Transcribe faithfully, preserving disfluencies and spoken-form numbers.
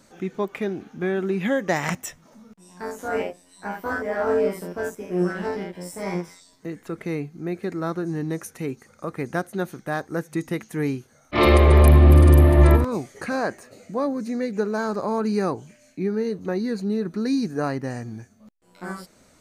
People can barely hear that. I'm sorry. I thought the audio is supposed to be one hundred percent. It's okay. Make it louder in the next take. Okay, that's enough of that. Let's do take three. Whoa, cut! Why would you make the loud audio? You made my ears near bleed by then. Um,